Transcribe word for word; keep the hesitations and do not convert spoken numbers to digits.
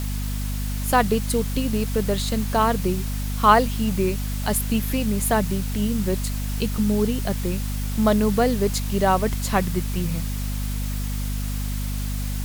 ਸਾਡੇ ਚੋਟੀ ਦੇ ਪ੍ਰਦਰਸ਼ਨਕਾਰ ਦੇ ਹਾਲ ਹੀ ਦੇ ਅਸਤੀਫੇ ਨੇ ਸਾਡੀ ਟੀਮ ਵਿੱਚ ਇੱਕ ਮੋਰੀ ਅਤੇ ਮਨੋਬਲ ਵਿੱਚ ਗਿਰਾਵਟ ਛੱਡ ਦਿੱਤੀ ਹੈ।